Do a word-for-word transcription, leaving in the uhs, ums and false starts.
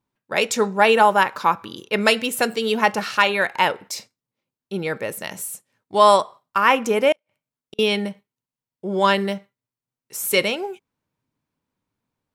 right? To write all that copy. It might be something you had to hire out in your business. Well, I did it in one sitting